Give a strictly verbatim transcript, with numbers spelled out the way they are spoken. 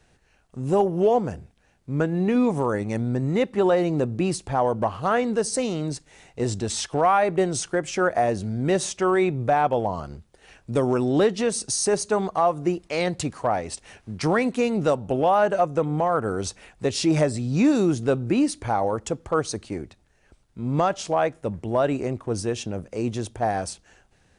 The woman maneuvering and manipulating the beast power behind the scenes is described in Scripture as Mystery Babylon, the religious system of the Antichrist, drinking the blood of the martyrs that she has used the beast power to persecute. Much like the bloody Inquisition of ages past,